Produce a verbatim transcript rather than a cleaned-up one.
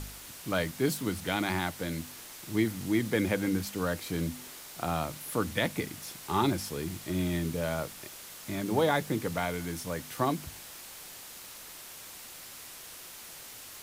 Like, this was gonna happen. We've we've been heading this direction uh, for decades, honestly. And uh, and the way I think about it is like Trump.